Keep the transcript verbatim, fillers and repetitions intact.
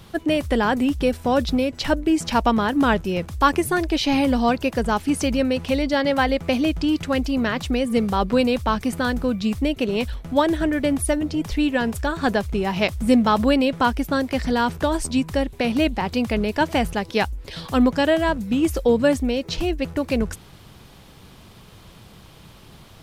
ने इत्तला दी कि फौज ने छब्बीस छापामार मार दिए। पाकिस्तान के शहर लाहौर के कज़ाफी स्टेडियम में खेले जाने वाले पहले टी ट्वेंटी मैच में जिम्बाब्वे ने पाकिस्तान को जीतने के लिए एक सौ तिहत्तर रन का हदफ दिया है। जिम्बाब्वे ने पाकिस्तान के खिलाफ टॉस जीतकर पहले बैटिंग करने का फैसला किया और मुकर्ररा बीस ओवर्स में छह विकेटों के नुकसान